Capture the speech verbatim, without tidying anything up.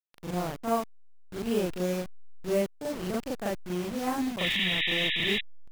그래서 우리에게 왜 꼭 이렇게까지 해야 하는 것이냐고 우리